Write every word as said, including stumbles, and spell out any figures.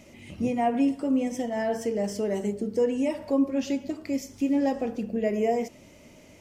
Y en abril comienzan a darse las horas de tutorías con proyectos que tienen la particularidad de